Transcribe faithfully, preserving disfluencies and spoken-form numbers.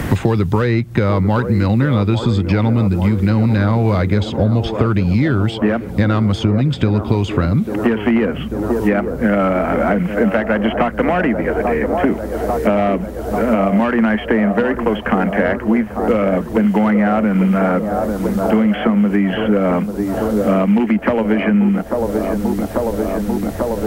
Before the break, uh, Martin Milner. Now, this is a gentleman that you've known now, I guess, almost thirty years. Yep. And I'm assuming still a close friend. Yes, he is. Yeah. Uh, I, in fact, I just talked to Marty the other day, too. Uh, uh, Marty and I stay in very close contact. We've uh, been going out and uh, doing some of these uh, uh, movie television